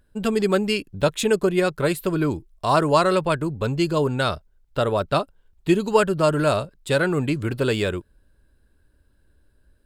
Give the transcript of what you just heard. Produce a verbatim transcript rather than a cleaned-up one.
పంతొమ్మిది మంది దక్షిణ కొరియా క్రైస్తవులు ఆరు వారాల పాటు బందీగా ఉన్న తర్వాత తిరుగుబాటుదారుల చెర నుండి విడుదలయ్యారు.